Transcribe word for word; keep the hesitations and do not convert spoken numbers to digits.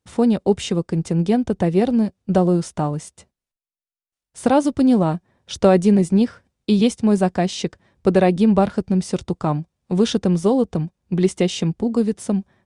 фоне общего контингента таверны долой усталость. Сразу поняла, что один из них и есть мой заказчик по дорогим бархатным сюртукам, вышитым золотом, блестящим пуговицам,